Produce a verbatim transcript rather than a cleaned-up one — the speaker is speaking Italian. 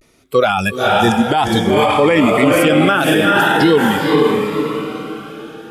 del dibattito, della polemica infiammata in questi giorni